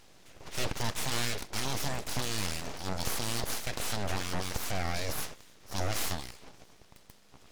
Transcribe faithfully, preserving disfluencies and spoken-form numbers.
He portrayed Alvin Klein in the science fiction drama series "Elysium".